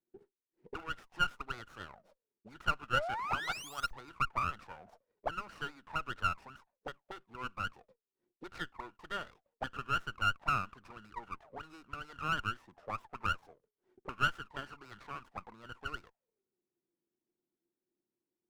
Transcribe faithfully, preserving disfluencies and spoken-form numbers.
Or it's just the way it sounds. You tell Progressive how much you want to pay for car insurance, and they'll show you coverage options that fit your budget. Get your quote today at Progressive dot com to join the over twenty-eight million drivers who trust Progressive. Progressive Casualty Insurance Company and Affiliates.